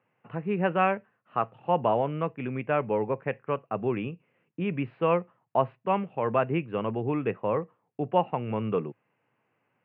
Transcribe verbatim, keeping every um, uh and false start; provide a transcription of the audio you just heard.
আঠাশী হাজাৰ সাতশ বাৱন্ন কিলোমিটাৰ বৰ্গক্ষেত্ৰত আৱৰি ই বিশ্বৰ অষ্টম সৰ্বাধিক জনবহুল দেশৰ উপসংমণ্ডলো।